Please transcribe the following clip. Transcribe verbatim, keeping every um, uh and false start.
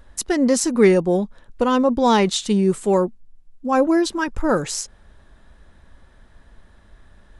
It's been disagreeable, but I'm obliged to you for... Why, where's my purse?"